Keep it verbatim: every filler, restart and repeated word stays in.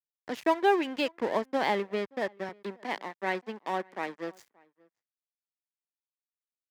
A stronger ringgit could also elevate the impact of rising oil prices.